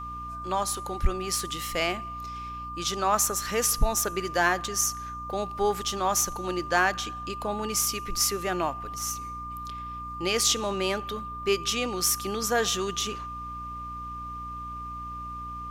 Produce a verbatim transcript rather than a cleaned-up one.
nosso compromisso de fé e de nossas responsabilidades com o povo de nossa comunidade e com o município de Silvianópolis. Neste momento, pedimos que nos ajude